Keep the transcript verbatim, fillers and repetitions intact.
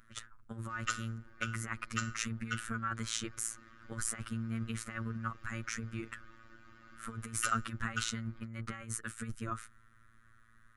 or Viking exacting tribute from other ships or sacking them if they would not pay tribute. For this occupation in the days of Frithjof,